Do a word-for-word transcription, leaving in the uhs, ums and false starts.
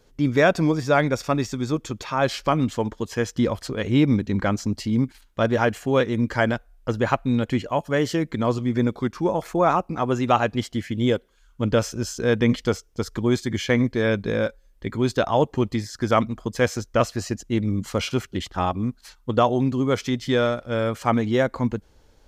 Die Werte, muss ich sagen, das fand ich sowieso total spannend vom Prozess, die auch zu erheben mit dem ganzen Team, weil wir halt vorher eben keine, also wir hatten natürlich auch welche, genauso wie wir eine Kultur auch vorher hatten, aber sie war halt nicht definiert. Und das ist, äh, denke ich, das, das größte Geschenk, der, der, der größte Output dieses gesamten Prozesses, dass wir es jetzt eben verschriftlicht haben. Und da oben drüber steht hier äh, familiär, kompetent